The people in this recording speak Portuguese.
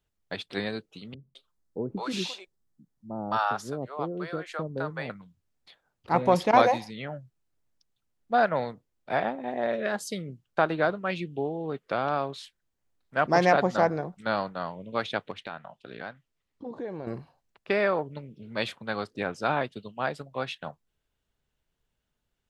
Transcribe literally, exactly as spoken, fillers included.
A estreia do time. Oxi, Oxi. Massa, viu? Apoio o jogo também, mano. Apostar, né? Mano, é assim, tá ligado? Mais de boa e tal. Não é Mas não é apostado, não. não. Não, não. Eu não gosto de apostar, não, tá ligado? Por quê, mano? Porque eu não mexo com negócio de azar e tudo mais, eu não gosto, não.